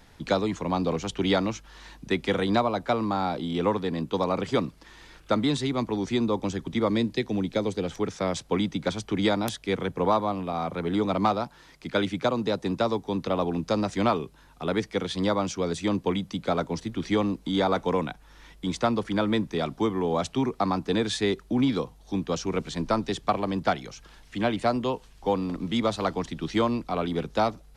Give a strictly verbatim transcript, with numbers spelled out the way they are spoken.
informando a los asturianos de que reinaba la calma y el orden en toda la región. También se iban produciendo consecutivamente comunicados de las fuerzas políticas asturianas que reprobaban la rebelión armada, que calificaron de atentado contra la voluntad nacional, a la vez que reseñaban su adhesión política a la Constitución y a la corona, instando finalmente al pueblo astur a mantenerse unido junto a sus representantes parlamentarios, finalizando con vivas a la Constitución, a la libertad